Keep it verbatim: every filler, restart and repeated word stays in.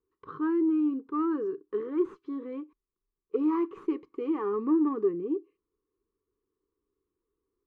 Prenez une pause, respirez et acceptez à un moment donné